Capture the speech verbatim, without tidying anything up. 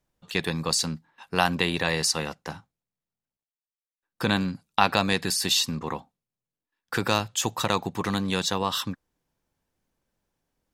얻게 된 것은 란데이라에서였다. 그는 아가메드스 신부로 그가 조카라고 부르는 여자와 함께